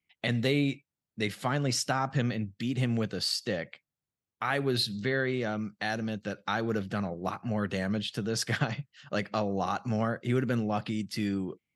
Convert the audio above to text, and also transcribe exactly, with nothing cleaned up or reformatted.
and they they finally stop him and beat him with a stick. I was very um, adamant that I would have done a lot more damage to this guy, like a lot more. He would have been lucky to